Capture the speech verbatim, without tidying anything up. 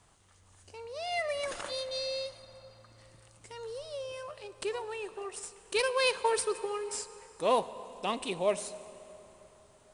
Come here, little piggy. Come here and get away, horse. Get away, horse with horns. Go, donkey horse.